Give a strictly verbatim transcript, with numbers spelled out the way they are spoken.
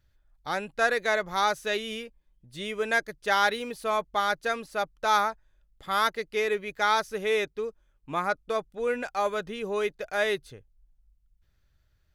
अन्तर्गर्भाशयी जीवनक चारिम सँ पाँचम सप्ताह फाँक केर विकास हेतु महत्वपूर्ण अवधि होइत अछि।